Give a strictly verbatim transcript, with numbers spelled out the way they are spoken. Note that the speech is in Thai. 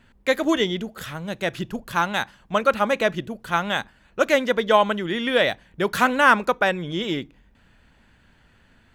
แกก็พูดอย่างนี้ทุกครั้งอ่ะแกผิดทุกครั้งอ่ะมันก็ทำให้แกผิดทุกครั้งอ่ะแล้วแกยังจะไปยอมมันอยู่เรื่อยๆอ่ะเดี๋ยวครั้งหน้ามันก็เป็นอย่างนี้อีก